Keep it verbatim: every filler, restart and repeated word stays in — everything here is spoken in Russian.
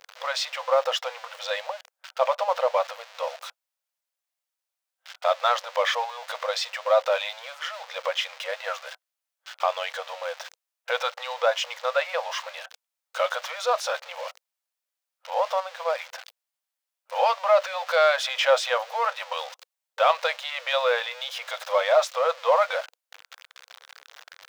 просить у брата что-нибудь взаймы, а потом отрабатывать долг. Однажды пошел Илка просить у брата оленьих жил для починки одежды. А Нойка думает, этот неудачник надоел уж мне, как отвязаться от него? Вот он и говорит. Вот, брат Илка, сейчас я в городе был, там такие белые оленихи, как твоя, стоят дорого.